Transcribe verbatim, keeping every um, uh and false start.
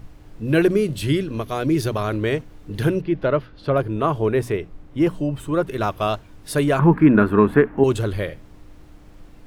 नड़मी झील मकामी ज़बान में ढन की तरफ सड़क न होने से ये खूबसूरत इलाका सयाहों की नज़रों से ओझल है।